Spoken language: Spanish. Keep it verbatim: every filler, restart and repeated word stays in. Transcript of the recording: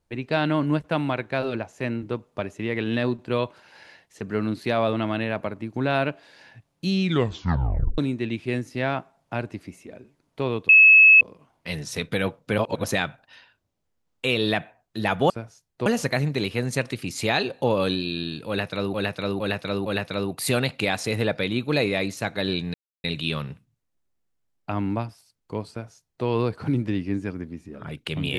americano no es tan marcado el acento, parecería que el neutro se pronunciaba de una manera particular, y lo con inteligencia artificial. Todo, todo, todo. En sí, pero, pero, o sea, el, la, la voz, ¿vos la sacás de inteligencia artificial o, el, o, la tradu, o, la tradu, o, la tradu, o las traducciones que haces de la película y de ahí saca el, el guión? Ambas cosas, todo es con inteligencia artificial. Ay, qué miedo.